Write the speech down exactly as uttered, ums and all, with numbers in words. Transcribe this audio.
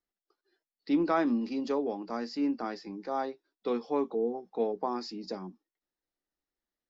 點解唔見左黃大仙大成街對開嗰個巴士站